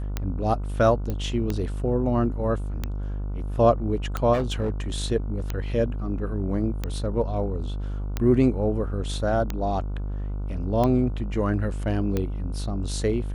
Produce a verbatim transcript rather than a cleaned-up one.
and Blot felt that she was a forlorn orphan, a thought which caused her to sit with her head under her wing for several hours, brooding over her sad lot and longing to join her family in some safe